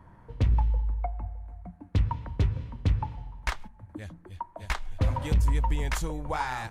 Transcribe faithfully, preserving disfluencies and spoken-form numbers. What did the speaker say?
Yeah, yeah, yeah, yeah. I'm guilty of being too wild.